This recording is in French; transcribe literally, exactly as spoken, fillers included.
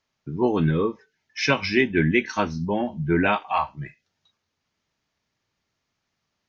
Voronov, chargé de l'écrasement de la armée.